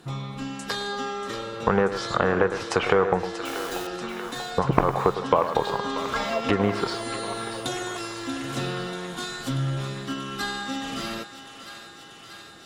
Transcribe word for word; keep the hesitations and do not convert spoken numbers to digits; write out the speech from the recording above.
Und jetzt eine letzte Zerstörung. Noch mal kurz Bart raushauen. Genieß es.